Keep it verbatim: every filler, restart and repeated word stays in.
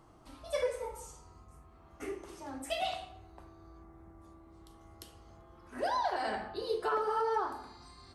じゃあこっちタッチ。グッじゃあつけて。グーいい子。